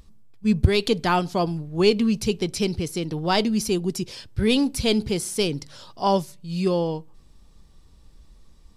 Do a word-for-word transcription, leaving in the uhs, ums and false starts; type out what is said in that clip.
we break it down from where do we take the ten percent? Why do we say, Guti, bring ten percent of your